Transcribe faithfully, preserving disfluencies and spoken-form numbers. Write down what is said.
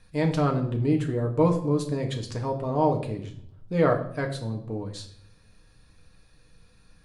Anton and Dmitri are both most anxious to help on all occasions. They are excellent boys.